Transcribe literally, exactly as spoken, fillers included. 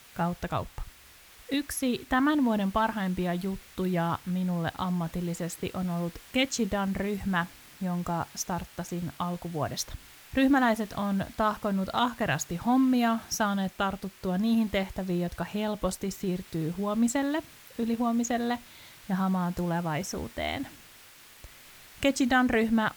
kautta kauppa. Yksi tämän vuoden parhaimpia juttuja minulle ammatillisesti on ollut Get Shit Done-ryhmä, jonka starttasin alkuvuodesta. Ryhmäläiset on tahkonnut ahkerasti hommia, saaneet tartuttua niihin tehtäviin, jotka helposti siirtyy huomiselle, ylihuomiselle ja hamaan tulevaisuuteen. Get Shit Done-ryhmä